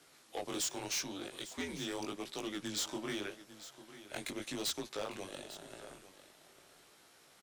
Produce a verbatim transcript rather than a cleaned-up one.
opere sconosciute, e quindi è un repertorio che devi scoprire, anche per chi va a ascoltarlo è